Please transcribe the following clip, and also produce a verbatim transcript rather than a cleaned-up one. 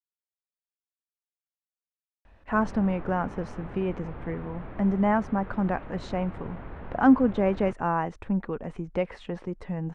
Cast on me a glance of severe disapproval, and denounced my conduct as shameful, but Uncle J J's eyes twinkled as he dexterously turned the